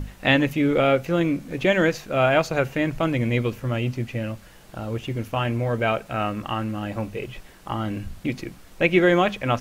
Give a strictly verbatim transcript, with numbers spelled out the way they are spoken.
And if you are uh, feeling generous, uh, I also have fan funding enabled for my YouTube channel, uh, which you can find more about um, on my homepage on YouTube. Thank you very much, and I'll